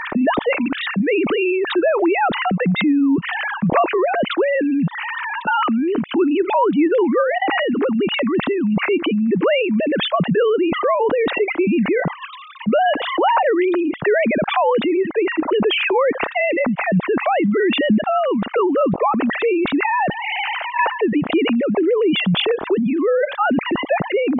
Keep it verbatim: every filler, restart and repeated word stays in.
When you were unsuspecting,